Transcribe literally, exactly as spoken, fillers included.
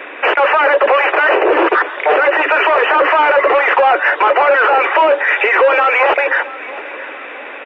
Shot fired at the police station. Shot fired at the police squad. My partner's on foot. He's going down the alley.